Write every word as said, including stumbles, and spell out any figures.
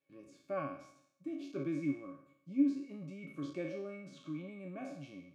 It's fast. Ditch the busy work. Use Indeed for scheduling, screening, and messaging.